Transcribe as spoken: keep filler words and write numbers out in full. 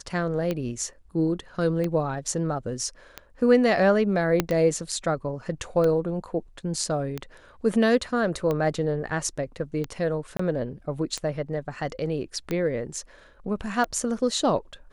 town ladies, good, homely wives and mothers, who in their early married days of struggle had toiled and cooked and sewed, with no time to imagine an aspect of the eternal feminine of which they had never had any experience, were perhaps a little shocked